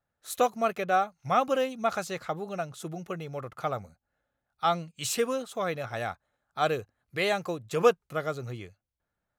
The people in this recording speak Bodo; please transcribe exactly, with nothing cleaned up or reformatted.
स्टक मार्केटआ माबोरै माखासे खाबुगोनां सुबुंफोरनि मदद खालामो, आं इसेबो सहायनो हाया आरो बे आंखौ जोबोद रागा जोंहोयो!